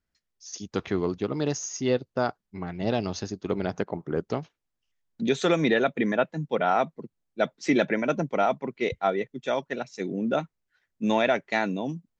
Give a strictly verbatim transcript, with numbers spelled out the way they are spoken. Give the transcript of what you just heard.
Sí, Tokyo Ghoul. Yo lo miré de cierta manera, no sé si tú lo miraste completo. Yo solo miré la primera temporada, por, la, sí, la primera temporada porque había escuchado que la segunda no era canon